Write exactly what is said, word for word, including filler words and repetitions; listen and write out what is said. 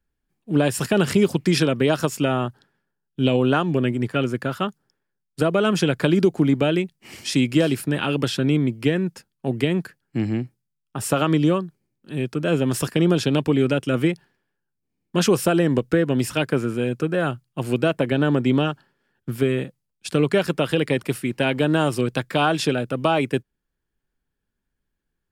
אולי השחקן הכי איכותי שלה ביחס ל, לעולם, בוא נגיד, נקרא לזה ככה, זה הבלם שלה, קלידו קוליבאלי, שהגיע לפני ארבע שנים מגנט, או גנק, עשרה מיליון, אתה יודע, זה השחקנים על שנפולי יודעת להביא, מה שהוא עושה להם בפה במשחק הזה, זה, אתה יודע, עבודת הגנה מדהימה, ושאתה לוקח את החלק ההתקפי, את ההגנה הזו, את הקהל שלה, את הבית, את...